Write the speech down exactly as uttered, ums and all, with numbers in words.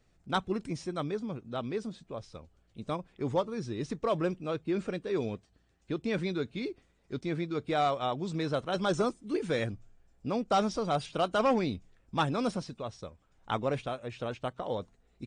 Na política em si, na mesma, da mesma situação. Então, eu volto a dizer, esse problema que, nós, que eu enfrentei ontem, que eu tinha vindo aqui, eu tinha vindo aqui há, há alguns meses atrás, mas antes do inverno. Não estava nessa, a estrada estava ruim, mas não nessa situação. Agora a estrada, a estrada está caótica. E